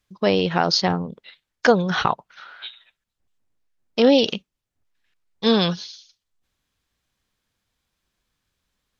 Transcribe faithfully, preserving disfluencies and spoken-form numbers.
会好像更好，因为嗯